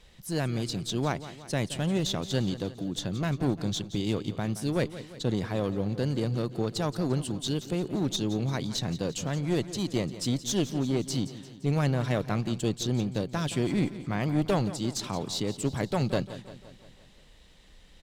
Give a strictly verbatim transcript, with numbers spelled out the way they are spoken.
自然美景之外，在穿越小镇里的古城漫步更是别有一番滋味。这里还有荣登联合国教科文组织非物质文化遗产的穿越祭典及致富业绩。另外呢，还有当地最知名的大学玉、鳗鱼洞及草鞋猪排洞等。